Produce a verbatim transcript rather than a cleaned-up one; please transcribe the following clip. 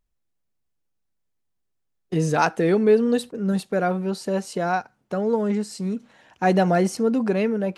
Exato, eu mesmo não, esp- não esperava ver o C S A tão longe assim, ainda mais em cima do Grêmio, né?